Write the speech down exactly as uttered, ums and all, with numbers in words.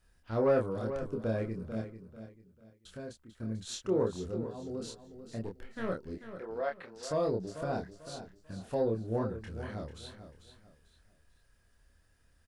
However, I put the bag in the bag in the bag in the bag. It was fast becoming stored with anomalous and apparently irreconcilable facts, and followed Warner to the house.